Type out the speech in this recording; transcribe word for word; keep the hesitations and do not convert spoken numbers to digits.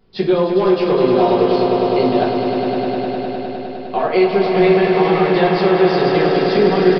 to go one trillion dollars in debt. Our interest payment on our debt service is nearly two hundred